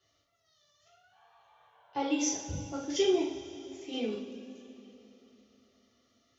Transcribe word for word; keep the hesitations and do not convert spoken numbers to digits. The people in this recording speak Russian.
алиса покажи мне фильм